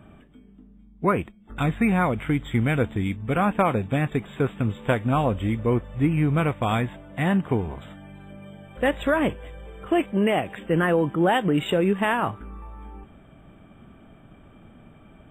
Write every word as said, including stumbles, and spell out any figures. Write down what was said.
Wait, I see how it treats humidity, but I thought Advantix Systems technology both dehumidifies and cools. That's right. Click Next and I will gladly show you how.